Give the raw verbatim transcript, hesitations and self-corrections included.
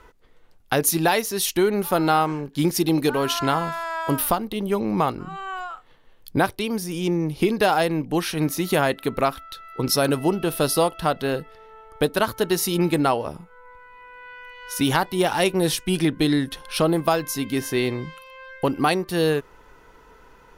Als sie leises Stöhnen vernahm, ging sie dem Geräusch nach und fand den jungen Mann. Nachdem sie ihn hinter einen Busch in Sicherheit gebracht und seine Wunde versorgt hatte, betrachtete sie ihn genauer. Sie hatte ihr eigenes Spiegelbild schon im Waldsee gesehen und meinte,